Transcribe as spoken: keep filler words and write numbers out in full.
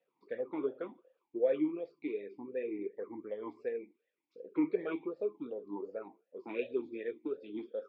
cada conducta, o hay unos que son de, por ejemplo, no sé, creo que Microsoft los, los dan, o sea, ellos directos y estás